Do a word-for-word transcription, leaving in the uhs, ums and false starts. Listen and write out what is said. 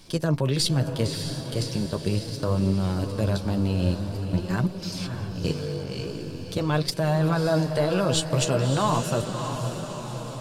Και ήταν πολύ σημαντικές και κινητοποιήσεις τον, την περασμένη χρονιά. Και μάλιστα έβαλαν τέλος προσωρινό, θα